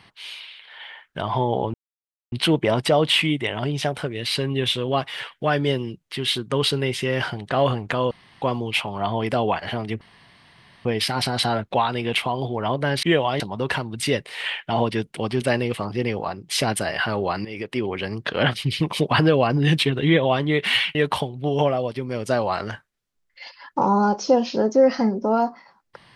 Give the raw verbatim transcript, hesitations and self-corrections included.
然后我们住比较郊区一点，然后印象特别深，就是外外面就是都是那些很高很高的灌木丛，然后一到晚上就会沙沙沙的刮那个窗户，然后但是越玩什么都看不见，然后我就我就在那个房间里玩下载，还有玩那个第五人格，玩着玩着就觉得越玩越越恐怖，后来我就没有再玩了。哦，确实就是很多